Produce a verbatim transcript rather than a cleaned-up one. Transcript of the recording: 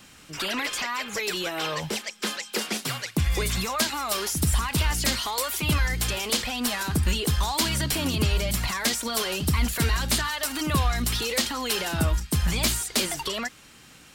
Gamertag Radio. With your hosts, podcaster Hall of Famer Danny Pena, the always opinionated Paris Lilly, and from outside of the norm, Peter Toledo. This is Gamer...